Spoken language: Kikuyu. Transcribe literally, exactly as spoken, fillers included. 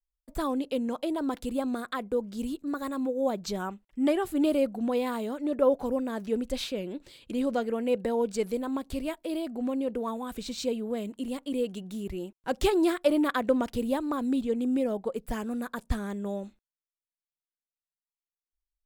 taũni ĩno ĩna makĩria ma andũ ngiri magana mũgwanja. Nairobi nĩ ĩrĩ ngumo yayo nĩ ũndũ wa gũkorwo na thiomi ta Sheng iria ihũthagĩrwo nĩ mbeũ njĩthĩ na makĩria ĩrĩ ngumo nĩ ũndũ wa wabici cia U N iria irĩ Gigiri. Kenya ĩrĩ na andũ makĩria ma milioni mĩrongo ĩtano na atano.